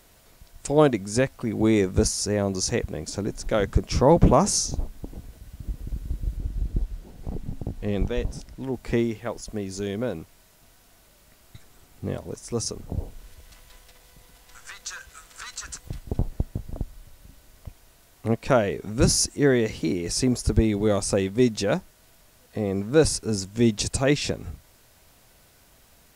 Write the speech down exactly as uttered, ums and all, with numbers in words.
find exactly where this sound is happening. So let's go Control plus, and that little key helps me zoom in. Now let's listen. Okay, this area here seems to be where I say veggie, and this is vegetation.